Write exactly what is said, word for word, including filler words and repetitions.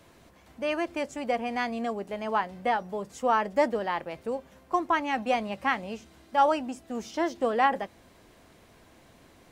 دەیەوێت تێچووی دەرهێنانی نەوت لە نێوان دە بۆ چواردە دۆلار بێت و کۆمپانیا بیانیەکانیش داوای بیست و شەش دۆلار دەکەن.